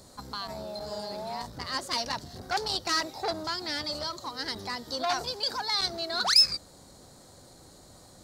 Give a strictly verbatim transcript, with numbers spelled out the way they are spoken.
ไปเอออย่างเงี้ยแต่อาศัยแบบก็มีการคุมบ้างนะในเรื่องของอาหารการกินลมที่นี่เขาแรงนี่เนาะ